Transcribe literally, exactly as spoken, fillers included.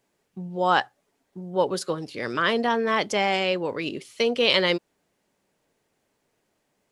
what what was going through your mind on that day? What were you thinking? And I'm